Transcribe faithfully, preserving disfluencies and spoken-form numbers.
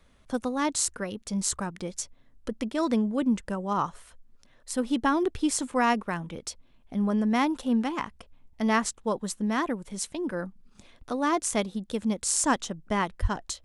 So the lad scraped and scrubbed it, but the gilding wouldn't go off. So he bound a piece of rag round it, and when the man came back and asked what was the matter with his finger, the lad said he'd given it such a bad cut.